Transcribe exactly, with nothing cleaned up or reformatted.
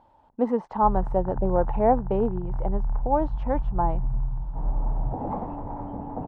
Missus Thomas said that they were a pair of babies and as poor as church mice.